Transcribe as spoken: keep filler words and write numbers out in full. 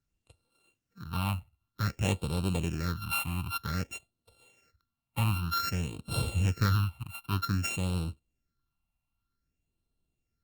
You know, that part that everybody loves to see, the stats. That is insane. Okay? It's still pretty solid.